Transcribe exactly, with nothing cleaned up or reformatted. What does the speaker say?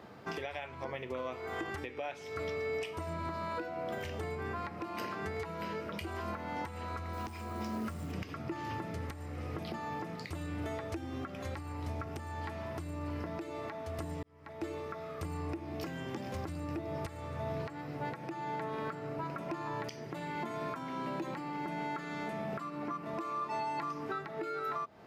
Silakan komen di bawah, bebas.